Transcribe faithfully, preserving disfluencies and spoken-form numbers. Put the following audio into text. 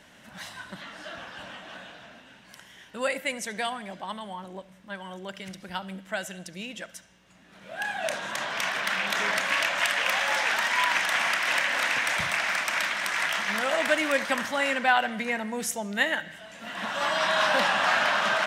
The way things are going, Obama want to look, might want to look into becoming the president of Egypt. Nobody would complain about him being a Muslim then.